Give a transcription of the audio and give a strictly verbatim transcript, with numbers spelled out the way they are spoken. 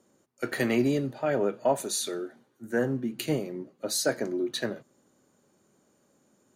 A Canadian pilot officer then became a second lieutenant.